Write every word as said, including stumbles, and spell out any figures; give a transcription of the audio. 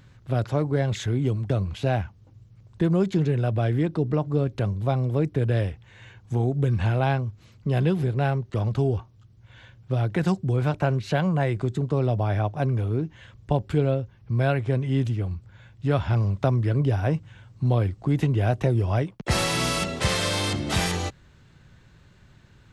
và thói quen sử dụng cần sa. Tiếp nối chương trình là bài viết của blogger Trần Văn với tựa đề Vụ Bình Hà Lan, nhà nước Việt Nam chọn thua. Và kết thúc buổi phát thanh sáng nay của chúng tôi là bài học Anh ngữ Popular American Idiom do Hằng Tâm dẫn giải. Mời quý thính giả theo dõi.